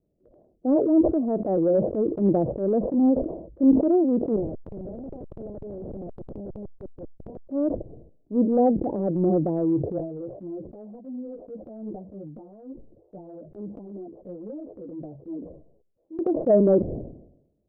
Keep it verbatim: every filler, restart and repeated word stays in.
Now, once to help our real estate investor listeners, consider reaching out to learn about collaboration opportunities with your podcast. We'd love to add more value to our listeners by having you assist our investors buy, sell, and finance their real estate investments. See the show notes.